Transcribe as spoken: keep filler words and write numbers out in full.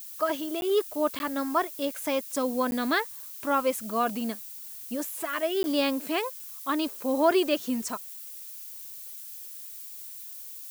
कहिल्यै कोठा नम्बर एक सय चौवन्नमा प्रवेश गर्दिनँ। यो साह्रै ल्याङफ्याङ अनि फोहोरी देखिन्छ।